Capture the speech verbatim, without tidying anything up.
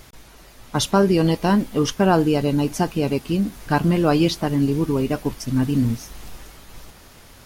Aspaldi honetan Euskaraldiaren aitzakiarekin Karmelo Ayestaren liburua irakurtzen ari naiz.